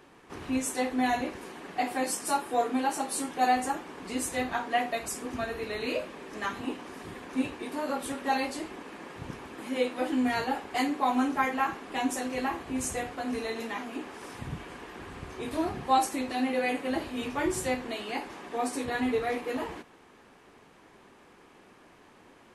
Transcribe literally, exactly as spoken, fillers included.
ही step मिळाली. F S चा formula substitute करायचा, जी स्टेप आपल्या टेक्स्ट बुक मध्ये दिलेली नाही ती इथं सबस्टिट्यूट करायची. हे इक्वेशन मिळालं. एन कॉमन काढला, कॅन्सल केला, ही स्टेप पण दिलेली नाही. इथं कॉस थीटाने डिवाइड केलं, ही पण स्टेप नाहीये. कॉस थीटाने डिवाइड केलं,